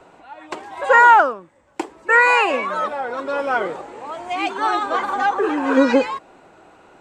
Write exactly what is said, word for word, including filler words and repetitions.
Two, three.